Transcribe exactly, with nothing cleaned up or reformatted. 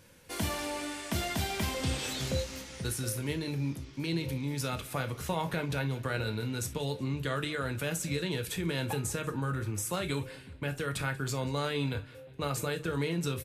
This is the main, main evening news at five o'clock. I'm Daniel Brennan. In this bulletin, Gardaí are investigating if two men in separate murders in Sligo met their attackers online. Last night, the remains of